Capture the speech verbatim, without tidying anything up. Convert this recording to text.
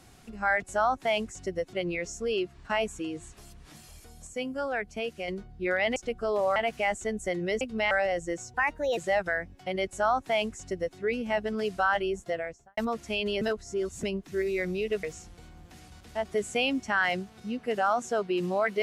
Big hearts, all thanks to the in your sleeve, Pisces. Single or taken, your mystical auric essence and mystic Mara is as sparkly as ever, and it's all thanks to the three heavenly bodies that are simultaneously swimming through your mutaverse. At the same time, you could also be more